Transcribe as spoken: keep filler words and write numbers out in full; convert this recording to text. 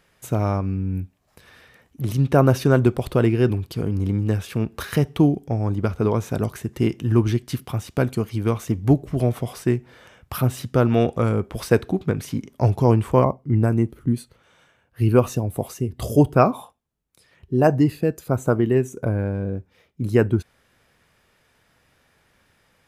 Ça, hum, l'Internacional de Porto Alegre, donc une élimination très tôt en Libertadores, alors que c'était l'objectif principal, que River s'est beaucoup renforcé, principalement euh, pour cette coupe, même si, encore une fois, une année de plus, River s'est renforcé trop tard. La défaite face à Vélez, euh, il y a deux